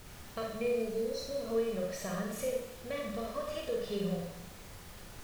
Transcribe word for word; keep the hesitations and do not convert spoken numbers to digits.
अपने रूस में हुए नुकसान से मैं बहुत ही दुखी हूँ।